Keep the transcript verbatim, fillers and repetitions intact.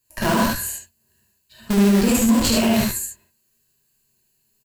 kracht. Dit moet je echt